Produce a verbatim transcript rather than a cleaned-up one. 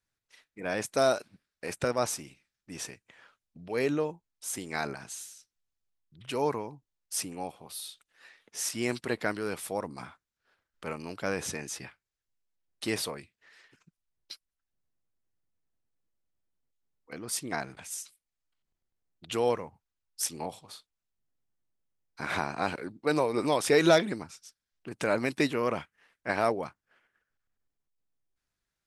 Mira, esta, esta va así. Dice, vuelo sin alas, lloro sin ojos, siempre cambio de forma, pero nunca de esencia. ¿Qué soy? Vuelo sin alas, lloro sin ojos. Ajá, ah, bueno, no, si hay lágrimas, literalmente llora, es agua.